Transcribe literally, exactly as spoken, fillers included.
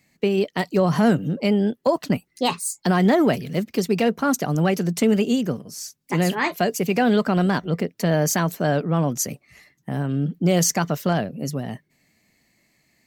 be at your home in Orkney. Yes. And I know where you live because we go past it on the way to the Tomb of the Eagles. That's you know, right. Folks, if you go and look on a map, look at uh, South uh, Ronaldsay. Um, near Scupper Flow is where